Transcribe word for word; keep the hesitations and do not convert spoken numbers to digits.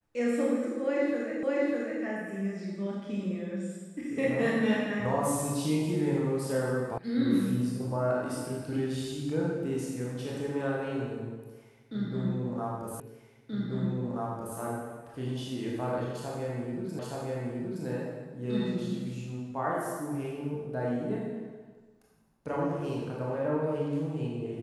Eu sou muito boa de fazer boa de fazer casinhas de bloquinhos. Será? Nossa, você tinha que ver no meu server Pá. Eu Hum, fiz uma estrutura gigantesca. Eu não tinha terminado ainda. Uhum, Num mapa, uhum, num mapa, sabe? Porque a gente, eu tava, a gente tava em amigos, né? A gente tava em amigos, né? E aí a gente uhum, dividiu partes do reino da ilha para um reino. Cada um era o rei de um reino.